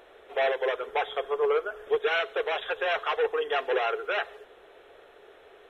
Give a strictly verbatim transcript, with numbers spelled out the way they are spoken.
bog'liq bo'ladi, boshqa masalalarni bu jamiyatda boshqacha qabul qilingan bo'lardi-da.